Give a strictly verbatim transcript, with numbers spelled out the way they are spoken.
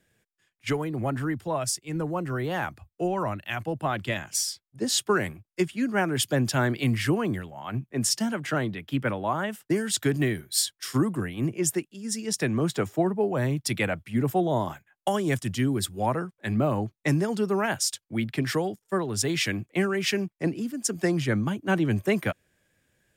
Join Wondery Plus in the Wondery app or on Apple Podcasts. This spring, if you'd rather spend time enjoying your lawn instead of trying to keep it alive, there's good news. TruGreen is the easiest and most affordable way to get a beautiful lawn. All you have to do is water and mow, and they'll do the rest. Weed control, fertilization, aeration, and even some things you might not even think of.